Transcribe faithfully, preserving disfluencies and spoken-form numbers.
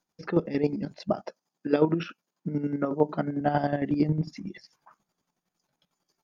Urezko ereinotz bat, Laurus nobocanariensis.